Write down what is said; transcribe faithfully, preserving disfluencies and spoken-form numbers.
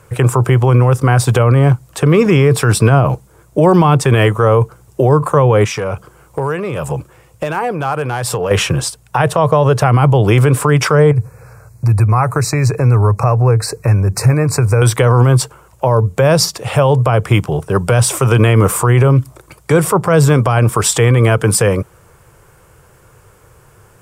for people in North Macedonia? To me, the answer is no. Or Montenegro, or Croatia, or any of them. And I am not an isolationist. I talk all the time. I believe in free trade. The democracies and the republics and the tenets of those governments are best held by people. They're best for the name of freedom. Good for President Biden for standing up and saying,